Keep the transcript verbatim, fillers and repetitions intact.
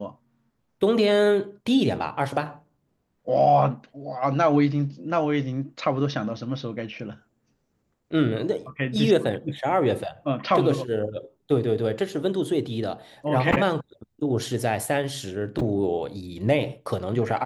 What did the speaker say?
冬天低一点吧，二十八。哇哇，那我已经那我已经差不多想到什么时候该去了。嗯，那 OK，继续。一月份、十二月份，嗯，差这不多。个是对对对，这是温度最低的。然后 OK，曼谷温度是在三十度以内，可能就是